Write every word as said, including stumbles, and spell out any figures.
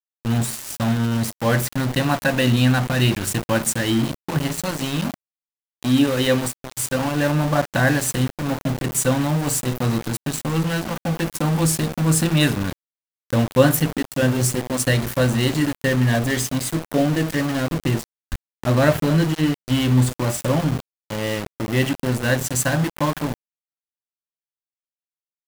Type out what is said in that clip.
São, são esportes que não tem uma tabelinha na parede. Você pode sair e correr sozinho. E, e a musculação, ela é uma batalha, sempre uma competição, não você com as outras pessoas, mas uma competição você com você mesmo, né? Então, quantas repetições você consegue fazer de determinado exercício com determinado peso. Agora, falando de, de musculação, é, por via de curiosidade, você sabe qual que é o